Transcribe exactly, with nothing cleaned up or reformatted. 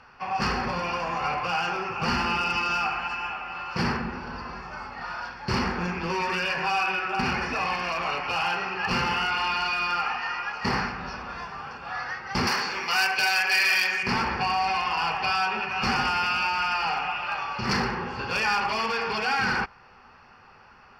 صدای ارباب بلند